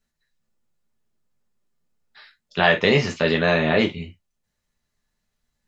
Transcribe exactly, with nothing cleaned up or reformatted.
La de tenis está llena de aire.